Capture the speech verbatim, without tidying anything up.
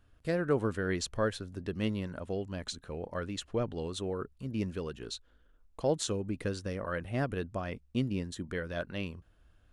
Scattered over various parts of the dominion of Old Mexico are these pueblos, or Indian villages, called so because they are inhabited by Indians who bear that name.